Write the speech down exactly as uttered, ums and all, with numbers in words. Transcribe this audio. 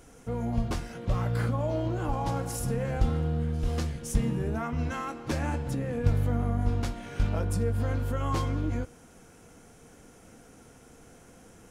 My cold heart still see that I'm not that different, uh, different from you.